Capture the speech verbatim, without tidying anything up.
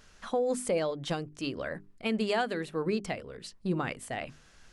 wholesale junk dealer, and the others were retailers, you might say.